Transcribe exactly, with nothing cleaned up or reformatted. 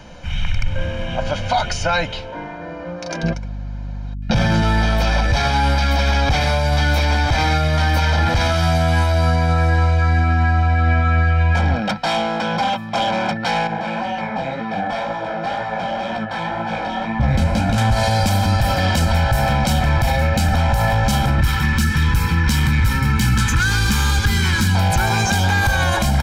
Oh, for fuck's sake.